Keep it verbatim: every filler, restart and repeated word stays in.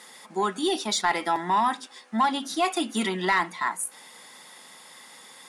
بوردی کشور دانمارک مالکیت گرینلند هست.